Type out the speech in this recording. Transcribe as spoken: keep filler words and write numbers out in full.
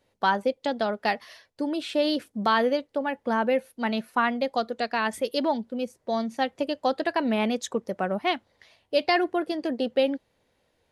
বাজেটটা দরকার, তুমি সেই বাজেট তোমার ক্লাবের মানে ফান্ডে কত টাকা আছে এবং তুমি স্পন্সর থেকে কত টাকা ম্যানেজ করতে পারো, হ্যাঁ, এটার উপর কিন্তু ডিপেন্ড